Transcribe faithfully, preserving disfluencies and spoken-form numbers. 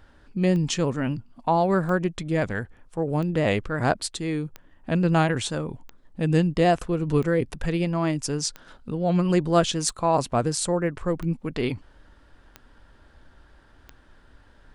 Men, children, all were herded together for one day, perhaps two, and a night or so, and then death would obliterate the petty annoyances, the womanly blushes caused by this sordid propinquity.